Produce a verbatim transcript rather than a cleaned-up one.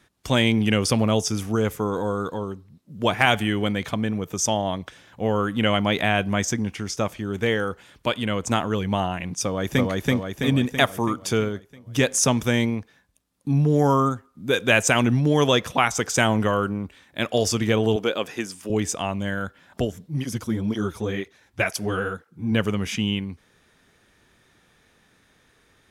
playing, you know, someone else's riff or, or, or what have you when they come in with the song, or, you know, I might add my signature stuff here or there, but, you know, it's not really mine. So I think, so I think, so I think in an think, effort to get something more that, that sounded more like classic Soundgarden, and also to get a little bit of his voice on there, both musically and lyrically, that's where Never the Machine